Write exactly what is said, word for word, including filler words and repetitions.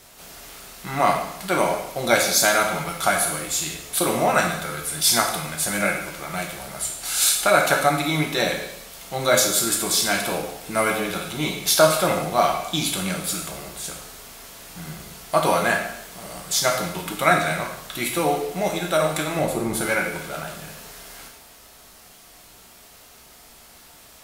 まあ例えば恩返ししたいなと思ったら返せばいいし、それ思わないんだったら別にしなくてもね責められることがないと思います。ただ客観的に見て恩返しをする人しない人を並べてみた時にした人の方がいい人には映ると思うんですよ。うん、あとはねしなくてもどうってことないんじゃないのっていう人もいるだろうけども、それも責められることではないんで。